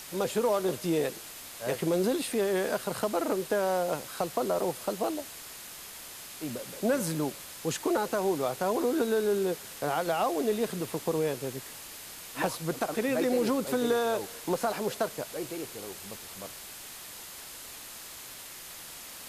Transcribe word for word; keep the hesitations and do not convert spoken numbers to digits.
مشروع الاغتيال يا اخي ما نزلش في اخر خبر نتاع خلف الله رؤوف خلف الله نزلوا وشكون عطاه له؟ عطاه له العاون اللي يخدم في القرويات هذيك حسب التقرير اللي موجود في المصالح المشتركه. باي تاريخ يا رؤوف بالضبط الخبر؟